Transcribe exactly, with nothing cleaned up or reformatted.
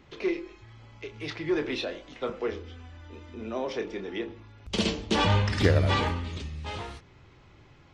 Es que escribió deprisa y claro, pues no se entiende bien. Qué grande.